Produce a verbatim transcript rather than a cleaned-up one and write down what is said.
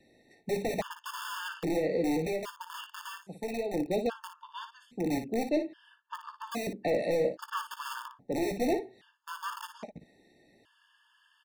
اللي هي الصوفية والجزر والكوسة تمام كده.